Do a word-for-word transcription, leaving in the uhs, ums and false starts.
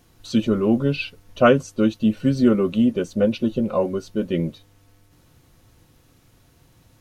psychologisch, teils durch die Physiologie des menschlichen Auges bedingt.